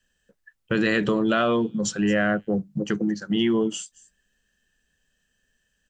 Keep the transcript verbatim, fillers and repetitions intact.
Entonces dejé todo a un lado, no salía con- mucho con mis amigos.